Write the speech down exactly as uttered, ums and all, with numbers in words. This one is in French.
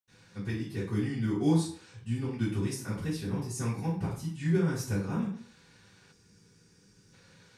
Un pays qui a connu une hausse du nombre de touristes impressionnante et c'est en grande partie dû à Instagram.